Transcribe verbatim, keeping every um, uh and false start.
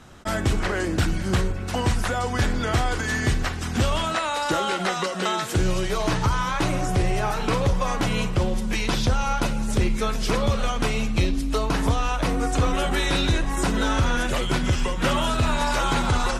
I can pray to you, moves that we naughty. No love. Tell them never meant feel your eyes, they all over me. Don't be shy, take control of me. It's the vibe, it's gonna be lit tonight. Tell them never meant. No love.